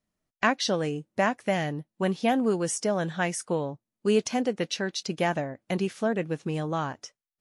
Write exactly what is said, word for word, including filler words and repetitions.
Actually, back then, when Hyunwoo was still in high school, we attended the church together and he flirted with me a lot.